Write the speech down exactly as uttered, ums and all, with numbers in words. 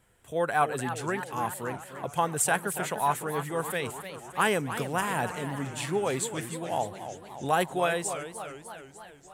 poured out as a drink offering upon the sacrificial offering of your faith. I am glad and rejoice with you all. Likewise,